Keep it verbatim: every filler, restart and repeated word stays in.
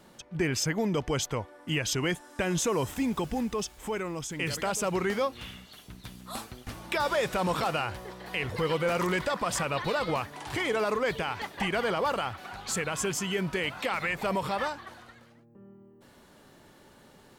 del segundo puesto. Y a su vez, tan solo cinco puntos fueron los encargados. ¿Estás aburrido? ¡Cabeza mojada! El juego de la ruleta pasada por agua. Gira la ruleta, tira de la barra. ¿Serás el siguiente cabeza mojada?